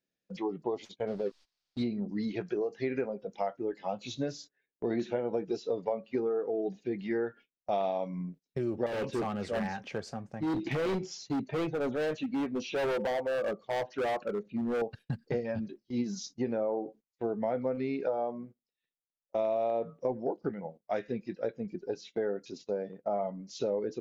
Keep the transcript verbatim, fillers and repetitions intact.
George Bush is kind of like being rehabilitated in like the popular consciousness, where he's kind of like this avuncular old figure. Um, Who paints on his Trump's, ranch or something. He paints, he paints on his ranch. He gave Michelle Obama a cough drop at a funeral. And he's, you know, for my money, um, uh, a war criminal. I think it, I think it, it's fair to say. Um, so it's